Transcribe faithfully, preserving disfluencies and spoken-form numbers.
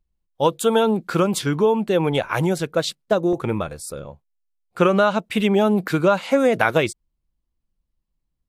어쩌면 그런 즐거움 때문이 아니었을까 싶다고 그는 말했어요. 그러나 하필이면 그가 해외에 나가 있었습니다.